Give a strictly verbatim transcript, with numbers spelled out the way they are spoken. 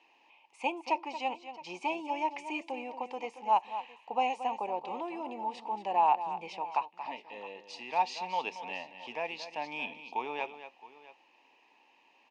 先着順事前予約制ということですが、小林さん、これはどのように申し込んだらいいんでしょうか。はい、えー、チラシのですね、左下にご予約